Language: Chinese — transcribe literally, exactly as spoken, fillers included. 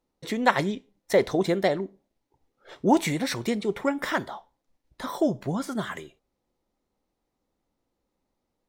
军大衣在头前带路，我举着手电就突然看到他后脖子那里